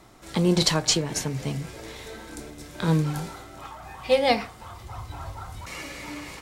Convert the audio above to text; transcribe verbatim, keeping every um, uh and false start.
I need to talk to you about something. Um... Hey there.